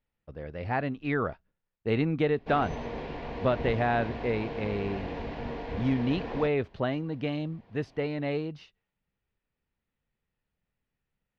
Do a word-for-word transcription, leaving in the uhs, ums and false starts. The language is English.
there. They had an era. They didn't get it done, but they had a, a unique way of playing the game this day and age.